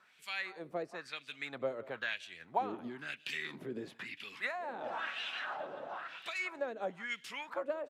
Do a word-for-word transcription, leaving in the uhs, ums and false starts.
If I if I said something mean about a Kardashian, why? You're, you're not paying for this, people. Yeah. But even then, are you pro-Kardashian?